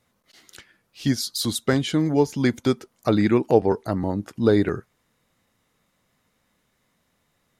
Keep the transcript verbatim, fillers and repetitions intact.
His suspension was lifted a little over a month later.